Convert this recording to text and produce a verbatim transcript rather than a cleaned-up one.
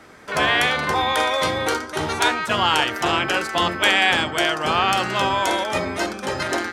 Playing home until I find a spot where we're alone.